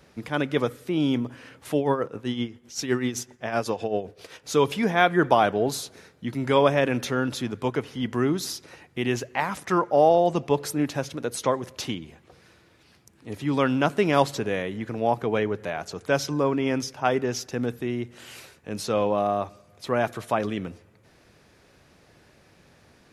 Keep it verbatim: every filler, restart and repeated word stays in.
and kind of give a theme for the series as a whole. So if you have your Bibles, you can go ahead and turn to the book of Hebrews. It is after all the books in the New Testament that start with T. If you learn nothing else today, you can walk away with that. So Thessalonians, Titus, Timothy, and so uh, it's right after Philemon.